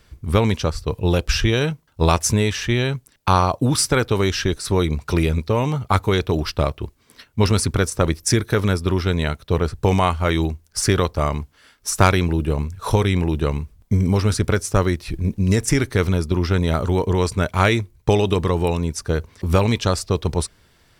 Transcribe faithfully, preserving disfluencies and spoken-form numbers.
veľmi často lepšie, lacnejšie a ústretovejšie k svojim klientom, ako je to u štátu. Môžeme si predstaviť cirkevné združenia, ktoré pomáhajú sirotám, starým ľuďom, chorým ľuďom. Môžeme si predstaviť necirkevné združenia, rôzne aj polodobrovoľnícke. Veľmi často to pos-